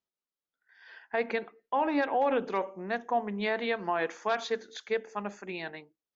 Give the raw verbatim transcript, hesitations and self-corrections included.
Hy kin allegear oare drokten net kombinearje mei it foarsitterskip fan de feriening.